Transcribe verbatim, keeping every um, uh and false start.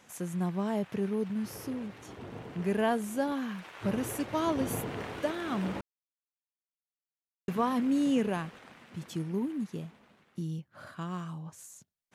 сознавая природную суть. Гроза просыпалась там. Два мира — Пятилунье и хаос.